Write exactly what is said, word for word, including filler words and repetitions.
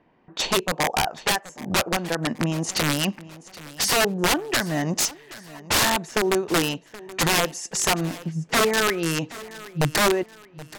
capable of. That's what wonderment means to me. So wonderment absolutely drives some very good